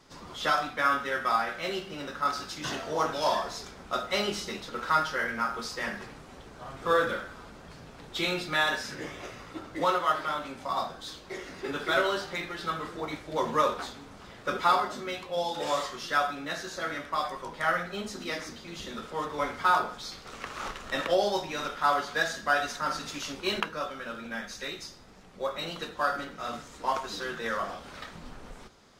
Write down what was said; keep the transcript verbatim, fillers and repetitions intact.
shall be bound thereby anything in the Constitution or laws of any state to the contrary notwithstanding. Further, James Madison, one of our founding fathers, in the Federalist Papers number forty-four wrote, "The power to make all laws which shall be necessary and proper for carrying into the execution the foregoing powers, and all of the other powers vested by this Constitution in the government of the United States, or any department of officer thereof."